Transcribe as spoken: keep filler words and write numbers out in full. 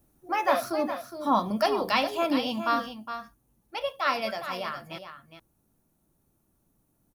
ไม่แต่คือหอมึงก็อยู่ใกล้แค่นี้เองปะไม่ได้ไกลเลยแต่สยามเนี่ย